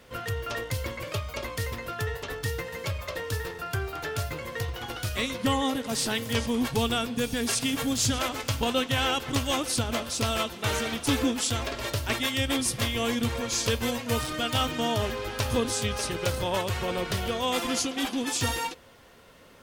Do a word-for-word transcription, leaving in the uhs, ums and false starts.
ای یار قشنگ بو بلنده پشکی پوشم، بالا گبروات شرق شرق نزنی تو گوشم. اگه یه روز بیای رو پشت بوم رخ بنمال، خورشید که بخواد بالا بیاد روشو میپوشم.